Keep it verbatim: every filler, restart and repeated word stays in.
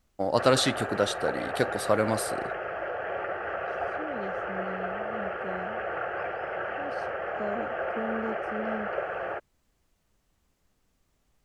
新しい曲出したり結構されます？そうですね。なんか、確か今月なん